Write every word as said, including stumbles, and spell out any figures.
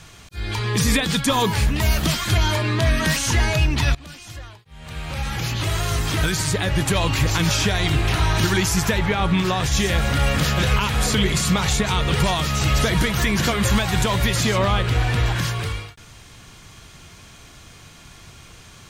This is Ed the Dog. Never felt more ashamed of myself. And this is Ed the Dog and Shame. He released his debut album last year and absolutely smashed it out the park. Expect big things coming from Ed the Dog this year, alright?